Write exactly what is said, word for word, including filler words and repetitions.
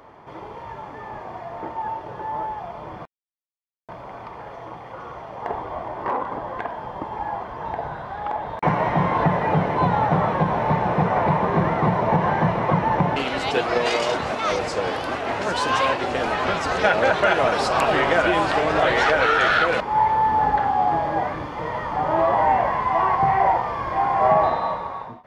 Since I became the principal, you got it. Going on, you got to take credit.